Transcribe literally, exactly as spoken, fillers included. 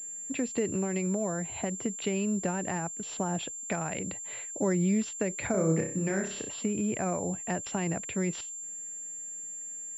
Interested in learning more, head to jane.app slash guide or use the code NURSECEO at sign up to receive